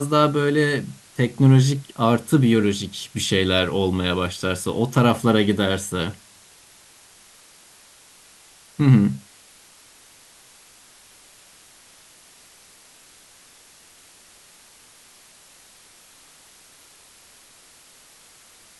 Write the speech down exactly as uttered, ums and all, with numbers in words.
daha böyle teknolojik artı biyolojik bir şeyler olmaya başlarsa, o taraflara giderse. Hı hı.